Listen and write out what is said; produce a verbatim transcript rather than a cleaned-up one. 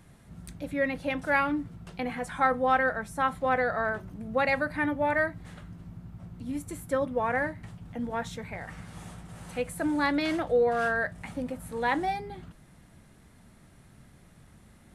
if you're in a campground and it has hard water or soft water or whatever kind of water, use distilled water and wash your hair. Take some lemon, or I think it's lemon,